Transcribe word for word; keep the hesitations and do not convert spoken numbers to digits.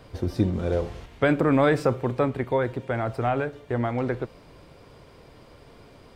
Susțin mereu. Pentru noi să purtăm tricou echipei naționale e mai mult decât